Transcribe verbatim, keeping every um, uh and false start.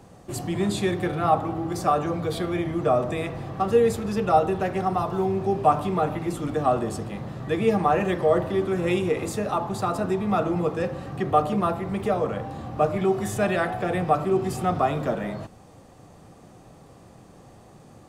Experience share करना आप लोगों के साथ। जो हम कस्टमर रिव्यू डालते हैं हम सिर्फ इस वजह से डालते हैं ताकि हम आप लोगों को बाकी मार्केट की सूरत हाल दे सकें। देखिए हमारे रिकॉर्ड के लिए तो है ही है, इससे आपको साथ साथ ये भी मालूम होता है कि बाकी मार्केट में क्या हो रहा है, बाकी लोग किस तरह रिएक्ट कर रहे हैं, बाकी लोग किस तरह बाइंग कर रहे हैं।